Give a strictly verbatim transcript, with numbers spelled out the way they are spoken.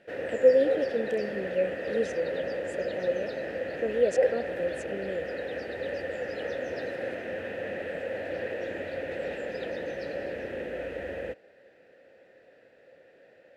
I believe we can bring him here easily, said Elliot, for he has confidence in me.